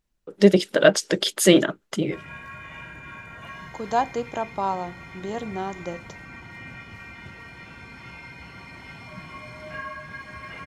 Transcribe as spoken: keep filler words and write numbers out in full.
出てきたらちょっときついなっていう。Куда ты пропала, Бернадет?